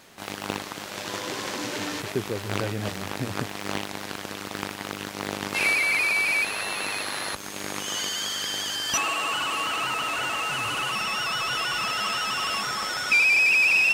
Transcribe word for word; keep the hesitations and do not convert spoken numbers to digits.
季節は存じ上げないね